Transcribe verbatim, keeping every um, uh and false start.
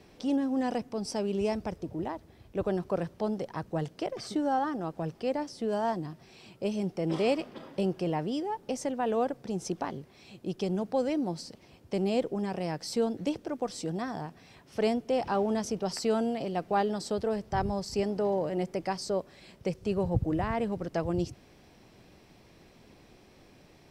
Aquí no es una responsabilidad en particular. Lo que nos corresponde a cualquier ciudadano, a cualquiera ciudadana, es entender en que la vida es el valor principal y que no podemos tener una reacción desproporcionada frente a una situación en la cual nosotros estamos siendo, en este caso, testigos oculares o protagonistas.